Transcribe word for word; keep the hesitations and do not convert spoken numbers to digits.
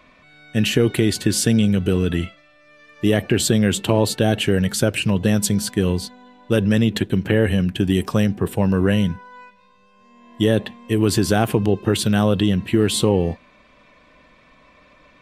and showcased his singing ability. The actor-singer's tall stature and exceptional dancing skills led many to compare him to the acclaimed performer Rain. Yet, it was his affable personality and pure soul